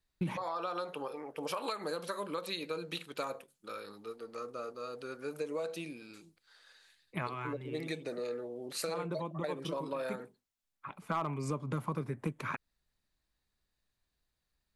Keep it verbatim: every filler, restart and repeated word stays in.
اه لا لا، انتوا انتوا ما شاء الله المجال بتاعكم دلوقتي ده البيك بتاعته، ده يعني ده ده ده ده ده, ده, ده دلوقتي ال- مطلوبين يعني جدا يعني، والسالري فعلا ده فت- بتاعكم ده عالي ما شاء فترة الله التك، يعني. فعلا بالظبط ده فترة التك